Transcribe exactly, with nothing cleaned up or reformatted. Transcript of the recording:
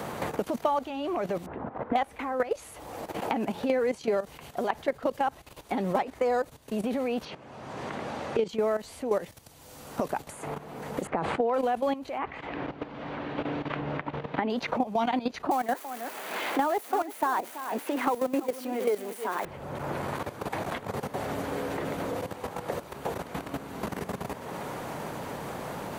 the football game or the NASCAR race. And here is your electric hookup, and right there, easy to reach, is your sewer hookups. It's got four leveling jacks on each one on each corner. Now let's go inside and see how roomy this unit is inside.